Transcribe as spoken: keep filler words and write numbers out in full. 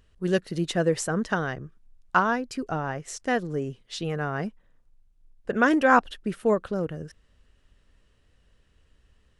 We looked at each other some time, eye to eye, steadily, she and I, but mine dropped before Clodagh's.